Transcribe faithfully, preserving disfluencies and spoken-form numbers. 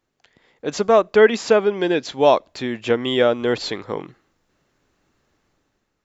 It's about thirty-seven minutes' walk to Jamiyah Nursing Home.